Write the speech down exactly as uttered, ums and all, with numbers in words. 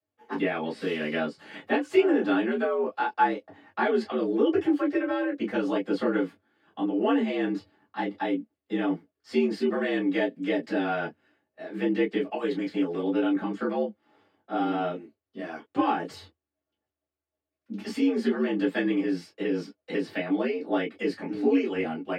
Yeah, we'll see, I guess. That scene in the diner, though, I, I, I was a little bit conflicted about it because, like, the sort of, on the one hand, I, I you know, seeing Superman get, get uh, vindictive always makes me a little bit uncomfortable. Uh, yeah. But seeing Superman defending his, his, his family, like, is completely, un- like,